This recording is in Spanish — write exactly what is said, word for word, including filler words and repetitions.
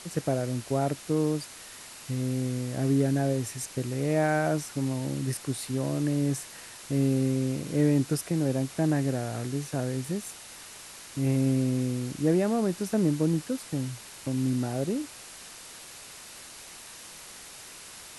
se separaron cuartos, eh, habían a veces peleas, como discusiones, eh, eventos que no eran tan agradables a veces. Eh, y había momentos también bonitos con, con mi madre.